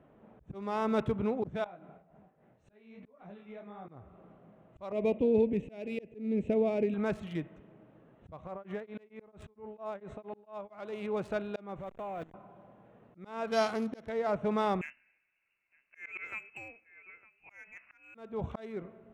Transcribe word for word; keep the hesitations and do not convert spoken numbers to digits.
ثمامة بن أثال سيد أهل اليمامة، فربطوه بسارية من سوار المسجد، فخرج إليه رسول الله صلى الله عليه وسلم فقال: ماذا عندك يا ثمامة؟ محمد خير